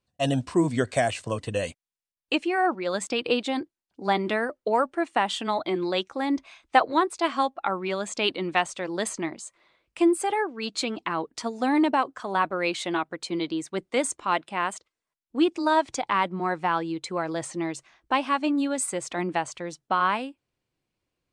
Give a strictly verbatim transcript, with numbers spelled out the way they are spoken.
and improve your cash flow today. If you're a real estate agent, lender, or professional in Lakeland that wants to help our real estate investor listeners, consider reaching out to learn about collaboration opportunities with this podcast. We'd love to add more value to our listeners by having you assist our investors buy,